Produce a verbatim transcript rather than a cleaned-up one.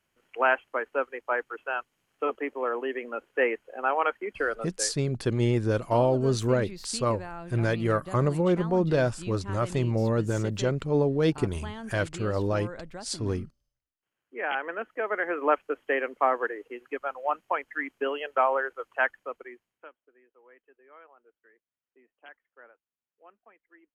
slashed by seventy-five percent. So people are leaving the state, and I want a future in the state. It seemed to me that all was right, so, and that your unavoidable death was nothing more than a gentle awakening after a light sleep. Yeah, I mean, this governor has left the state in poverty. He's given one point three billion dollars of tax subsidies, subsidies away to the oil industry, these tax credits. one point three